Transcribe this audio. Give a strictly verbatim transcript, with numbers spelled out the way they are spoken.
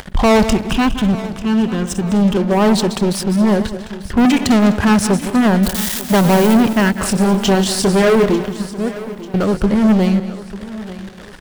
Politic captain candidates had deemed it wiser to submit, to entertain a passive friend, than by any acts of ill-judged severity, an open enemy.